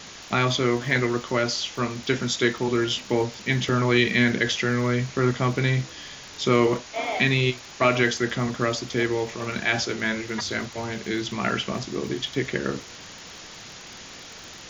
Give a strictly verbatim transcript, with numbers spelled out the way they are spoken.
I also handle requests from different stakeholders, both internally and externally for the company. So any projects that come across the table from an asset management standpoint is my responsibility to take care of.